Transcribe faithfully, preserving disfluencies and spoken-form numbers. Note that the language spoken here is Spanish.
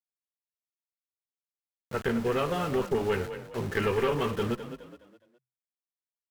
La temporada no fue buena, aunque logró mantener